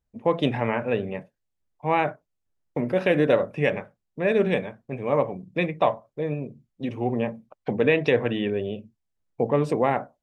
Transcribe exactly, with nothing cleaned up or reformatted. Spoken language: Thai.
พวกกินทามะอะไรอย่างเงี้ยเพราะว่าผมก็เคยดูแต่แบบเถื่อนอะไม่ได้ดูเถื่อนนะมันถึงว่าแบบผมเล่น TikTok เล่น YouTube อย่างเงี้ยผมไปเล่นเจอพอดีอะไรอย่างงี้ผมก็รู้สึกว่า